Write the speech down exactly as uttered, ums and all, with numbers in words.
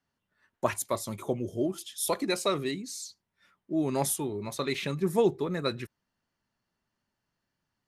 participação aqui como host, só que dessa vez o nosso, nosso Alexandre voltou, né, da